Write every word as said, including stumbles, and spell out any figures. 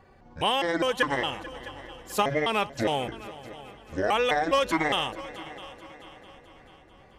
మాలోచన సమానత్వం వాళ్ళలోచన